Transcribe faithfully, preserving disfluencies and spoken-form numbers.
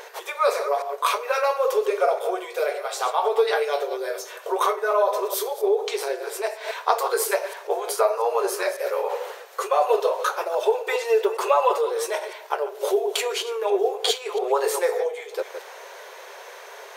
見てください。この神棚も当店から購入いただきました。誠にありがとうございます。この神棚はすごく大きいサイズですね。あとですね、お仏壇の方もですね、あの熊本、あのホームページでいうと熊本ですね、あの高級品の大きい方をですね購入いただきました。